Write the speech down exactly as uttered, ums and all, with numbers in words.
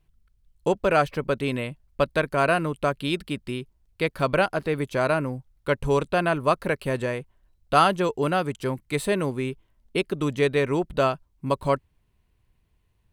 ਉਪ ਰਾਸ਼ਟਰਪਤੀ ਨੇ ਪੱਤਰਕਾਰਾਂ ਨੂੰ ਤਾਕੀਦ ਕੀਤੀ ਕਿ ਖ਼ਬਰਾਂ ਅਤੇ ਵਿਚਾਰਾਂ ਨੂੰ ਕਠੋਰਤਾ ਨਾਲ ਵੱਖ ਰੱਖਿਆ ਜਾਏ ਤਾਂ ਜੋ ਉਨ੍ਹਾਂ ਵਿੱਚੋਂ ਕਿਸੇ ਨੂੰ ਵੀ ਇੱਕ ਦੂਜੇ ਦੇ ਰੂਪ ਦਾ ਮਖੌਟਾ